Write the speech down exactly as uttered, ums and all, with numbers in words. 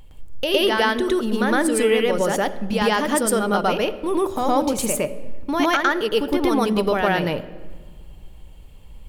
এই গানটো ইমান জোৰেৰে বজাত ব্যাঘাত জন্মা বাবে মোৰ খং উঠিছে। মই আন একোতে মন দিব পৰা নাই।